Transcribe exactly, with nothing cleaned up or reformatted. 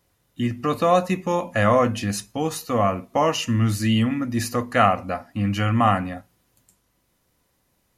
Il prototipo è oggi esposto al Porsche Museum di Stoccarda, in Germania.